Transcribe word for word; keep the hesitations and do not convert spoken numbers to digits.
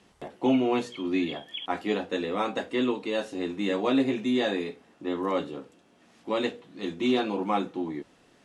¿Cómo es tu día? ¿A qué horas te levantas? ¿Qué es lo que haces el día? ¿Cuál es el día de, de Roger? ¿Cuál es el día normal tuyo?